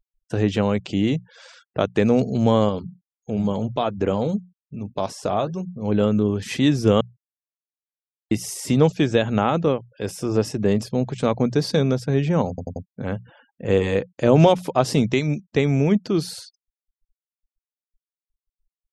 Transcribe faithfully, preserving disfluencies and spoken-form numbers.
essa região aqui está tendo uma, uma, um padrão no passado, olhando X anos, e se não fizer nada, esses acidentes vão continuar acontecendo nessa região, né? É, é uma, assim, tem, tem muitos